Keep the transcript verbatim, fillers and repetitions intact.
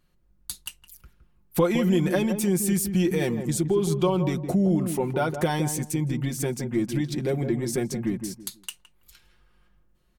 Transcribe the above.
For evening, anything six p m, you suppose don dey cool from that kind sixteen degrees centigrade reach eleven degrees centigrade.